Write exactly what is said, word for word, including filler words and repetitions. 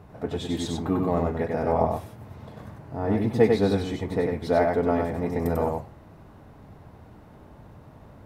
but just use some Googling and get that off. Uh, you can take scissors, you can take X-Acto knife, anything that'll